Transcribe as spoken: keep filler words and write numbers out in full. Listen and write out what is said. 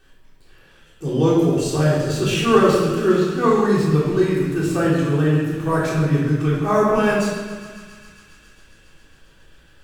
The local scientists assure us that there is no reason to believe that this site is related to the proximity of nuclear power plants,